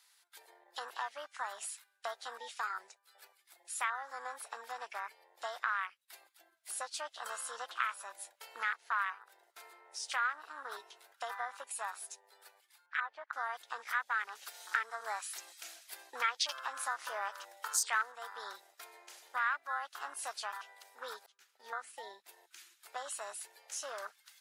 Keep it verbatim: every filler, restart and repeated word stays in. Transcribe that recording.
In every place, they can be found. Sour lemons and vinegar, they are. Citric and acetic acids, not far. Strong and weak, they both exist. Hydrochloric and carbonic, on the list. Nitric and sulfuric, strong they be. While boric and citric, weak, you'll see. Bases, too,